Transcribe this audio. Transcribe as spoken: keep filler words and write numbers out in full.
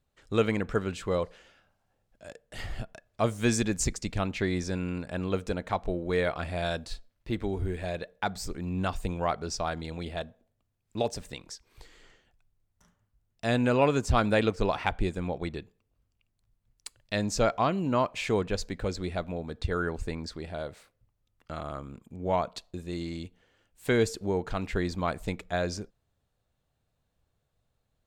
living in a privileged world. I've visited sixty countries and, and lived in a couple where I had people who had absolutely nothing right beside me, and we had lots of things. And a lot of the time they looked a lot happier than what we did. And so I'm not sure just because we have more material things we have, um, what the first world countries might think as